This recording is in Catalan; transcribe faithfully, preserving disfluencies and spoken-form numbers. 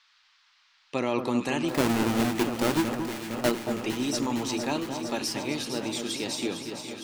Però al contrari que el moviment pictòric, el puntillisme musical persegueix la dissociació.